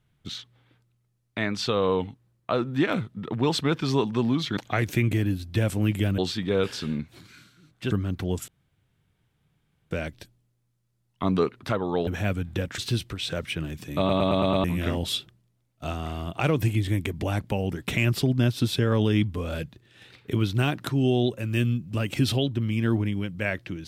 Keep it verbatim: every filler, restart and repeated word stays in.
And so, uh, yeah, Will Smith is the, the loser. I think it is definitely going to. He gets and just mental effect on the type of role. Have a detriment his perception, I think. Uh, Anything okay. else? Uh, I don't think he's going to get blackballed or canceled necessarily, but it was not cool. And then, like, his whole demeanor when he went back to his